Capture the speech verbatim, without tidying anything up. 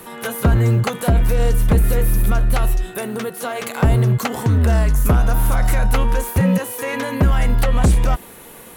Das war ein guter Witz, bis nächstes Mal tough, wenn du mit Zeug einem Kuchen backst. Motherfucker, du bist in der Szene nur ein dummer Spaß.